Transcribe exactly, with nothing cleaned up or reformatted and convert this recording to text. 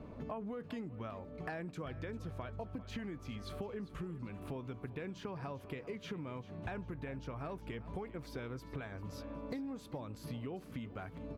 are working well and to identify opportunities for improvement for the Prudential Healthcare H M O and Prudential Healthcare point of service plans in response to your feedback.